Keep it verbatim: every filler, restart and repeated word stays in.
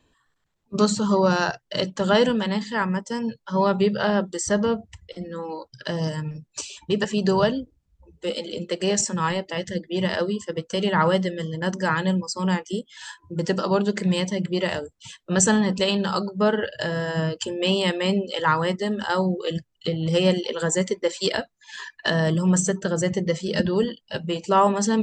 بص، هو التغير المناخي عامة هو بيبقى بسبب انه آم، بيبقى في دول ب- الإنتاجية الصناعية بتاعتها كبيرة قوي، فبالتالي العوادم اللي ناتجة عن المصانع دي بتبقى برضو كمياتها كبيرة قوي. مثلا هتلاقي إن أكبر آه، كمية من العوادم أو ال- اللي هي الغازات الدفيئة، آه، اللي هم الست غازات الدفيئة دول بيطلعوا مثلا